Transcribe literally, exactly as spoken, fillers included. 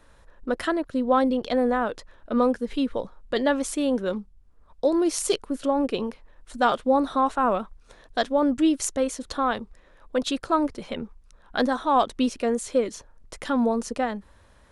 mechanically winding in and out among the people, but never seeing them, almost sick with longing for that one half hour, that one brief space of time, when she clung to him, and her heart beat against his, to come once again.